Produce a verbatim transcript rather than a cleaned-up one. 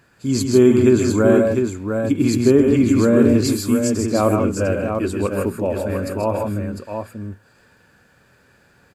He's big, his red, his red. He's big, he's red, his feet stick out of the bed, is what football fans often